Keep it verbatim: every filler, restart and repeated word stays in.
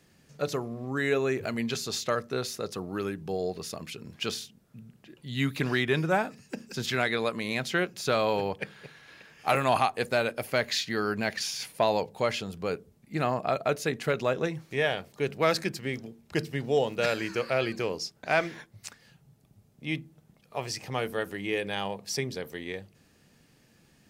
That's a really, I mean, just to start this, that's a really bold assumption. Just you can read into that since you're not going to let me answer it. So I don't know how if that affects your next follow-up questions, but you know, I, I'd say tread lightly. Yeah, good. Well, it's good to be good to be warned early do, early doors. Um, you obviously come over every year now. It seems every year.